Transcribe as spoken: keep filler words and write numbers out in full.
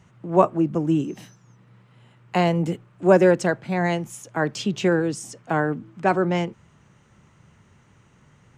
what we believe. And whether it's our parents, our teachers, our government,